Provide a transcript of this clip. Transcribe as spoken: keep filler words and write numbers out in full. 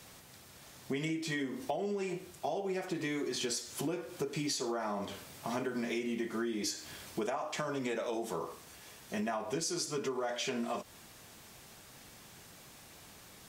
We need to only, all we have to do is just flip the piece around one hundred eighty degrees without turning it over. And now this is the direction of